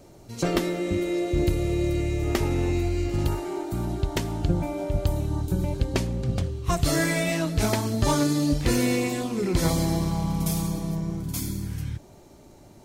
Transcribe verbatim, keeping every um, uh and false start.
Half real gone, one pale little gone.